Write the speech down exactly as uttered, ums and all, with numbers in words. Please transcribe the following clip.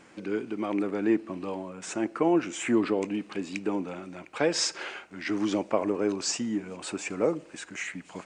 De, de Marne-la-Vallée pendant cinq ans. Je suis aujourd'hui président d'un, d'un presse. Je vous en parlerai aussi en sociologue, puisque je suis professeur.